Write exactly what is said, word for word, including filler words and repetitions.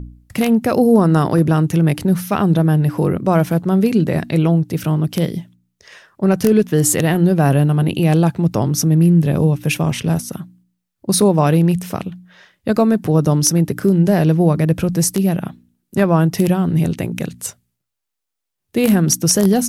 Kränka och håna och ibland till och med knuffa andra människor bara för att man vill det är långt ifrån okej. Och naturligtvis är det ännu värre när man är elak mot dem som är mindre och försvarslösa. Och så var det i mitt fall. Jag gav mig på dem som inte kunde eller vågade protestera. Jag var en tyrann helt enkelt. Det är hemskt att säga